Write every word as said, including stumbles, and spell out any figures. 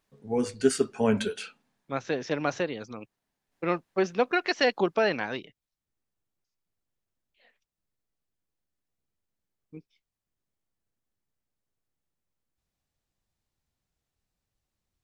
was disappointed. Más, ser más serias, ¿no? Pero pues no creo que sea culpa de nadie.